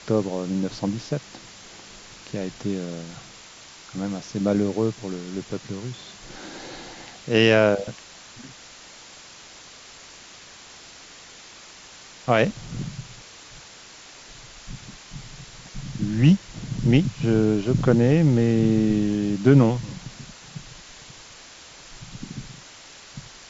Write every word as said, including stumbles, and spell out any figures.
octobre mille neuf cent dix-sept, qui a été euh, quand même assez malheureux pour le, le peuple russe. Et euh, ouais, oui, oui, je, je connais, mais deux noms.